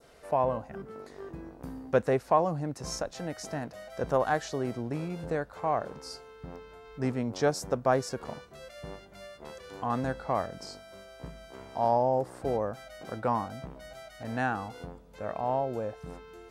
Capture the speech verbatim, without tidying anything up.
follow him. But they follow him to such an extent that they'll actually leave their cards, leaving just the bicycle on their cards. All four are gone, and now they're all with